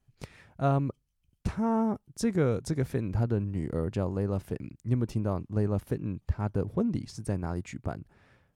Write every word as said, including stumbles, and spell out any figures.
嗯，他这个这个 Fenton 他的女儿叫 Layla Fenton， 你有没有听到 Layla Fenton 他的婚礼是在哪里举办？